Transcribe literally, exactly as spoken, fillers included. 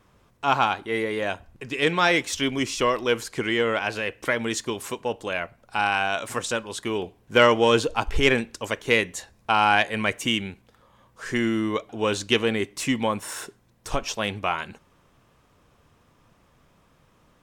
Uh-huh, yeah, yeah, yeah. In my extremely short-lived career as a primary school football player uh, for Central School, there was a parent of a kid uh, in my team who was given a two-month touchline ban.